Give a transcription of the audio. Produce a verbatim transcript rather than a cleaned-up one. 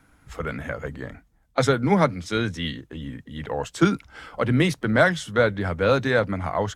for den her regering. Altså, nu har den siddet i, i, i et års tid, og det mest bemærkelsesværdige har været, det er, at man har